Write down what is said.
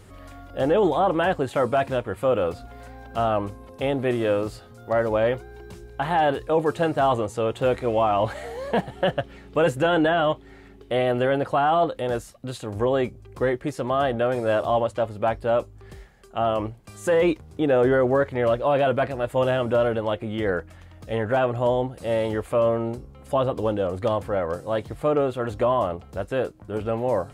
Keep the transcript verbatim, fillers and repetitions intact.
and it will automatically start backing up your photos um, and videos right away. I had over ten thousand, so it took a while, but it's done now, and they're in the cloud, and it's just a really great peace of mind knowing that all my stuff is backed up. Um, say, you know, you're at work and you're like, oh, I gotta back up my phone, I haven't done it in like a year, and you're driving home and your phone flies out the window and it's gone forever. Like, your photos are just gone. That's it. There's no more.